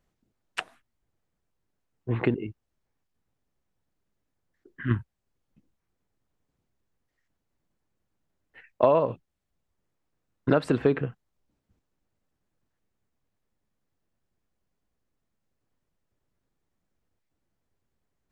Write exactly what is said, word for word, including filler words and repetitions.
ممكن ايه؟ اه، نفس الفكرة.